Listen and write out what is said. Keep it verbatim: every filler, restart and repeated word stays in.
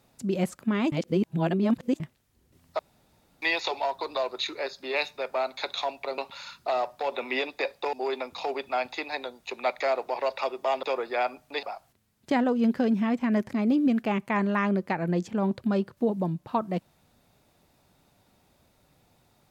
เอส บี เอส ខ្មែរដែលមកដល់មានទីនេះសូមអរគុណដល់វិទ្យុ เอส บี เอส ដែលបានខិតខំប្រឹងព័ត៌មានទាក់ទងមួយនឹង COVID สิบเก้า ហើយនឹងចំណាត់ការរបស់រដ្ឋាភិបាលទៅរយៈនេះបាទចាលោកយើងឃើញហើយថានៅថ្ងៃនេះមានការកើនឡើងនៅករណីឆ្លងថ្មីខ្ពស់បំផុតដែល